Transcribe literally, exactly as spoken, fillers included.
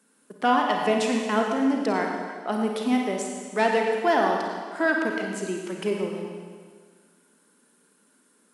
The thought of venturing out there in the dark on the campus rather quelled her propensity for giggling.